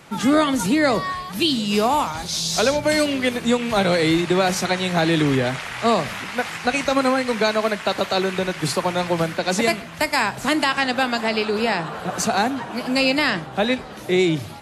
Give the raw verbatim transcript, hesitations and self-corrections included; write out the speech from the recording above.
Drums Hero, Viyosh. Alam mo ba yung, yung ano eh, di ba, sa kanyang Hallelujah? Oh. Na nakita mo naman kung gaano ko nagtatatalon doon at gusto ko nang kumanta. Kasi Te yung... Teka, handa ka na ba mag-Hallelujah? Saan? Ng ngayon na. Halil... Eh.